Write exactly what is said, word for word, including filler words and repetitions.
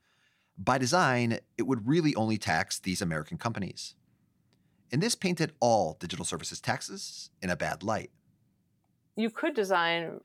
By design, it would really only tax these American companies. And this painted all digital services taxes in a bad light. You could design